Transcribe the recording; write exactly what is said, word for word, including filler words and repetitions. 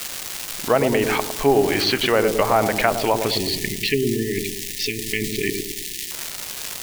Runnymede Pool is situated behind the council offices in Kiln Road, South Benfleet.